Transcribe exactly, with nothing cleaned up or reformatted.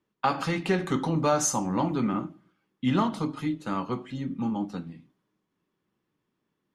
Après quelques combats sans lendemain, il entreprit un repli momentané.